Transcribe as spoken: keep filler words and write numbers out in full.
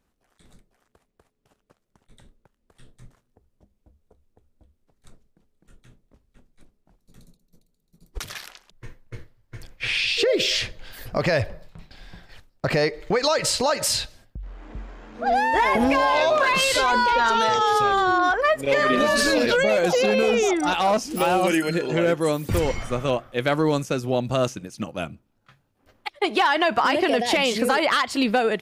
Sheesh. Okay. Okay. Wait, lights, lights. Let's go, Let's go, As soon as I asked, I asked whoever on thought, because I thought if everyone says one person, it's not them. Yeah, I know, but I couldn't have changed because I actually voted